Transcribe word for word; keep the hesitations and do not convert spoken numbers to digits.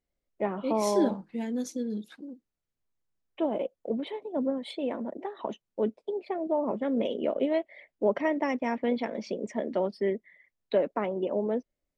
然诶，是后哦，原来那是日出。对，我不确定有没有夕阳的，但好像我印象中好像没有，因为我看大家分享的行程都是对半夜，我们